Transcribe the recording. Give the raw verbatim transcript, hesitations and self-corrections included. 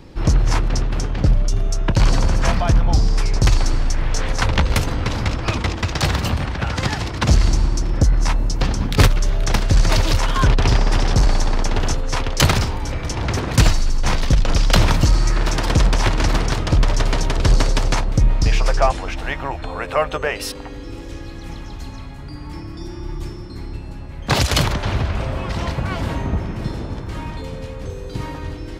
Accomplished. Regroup. Return to base.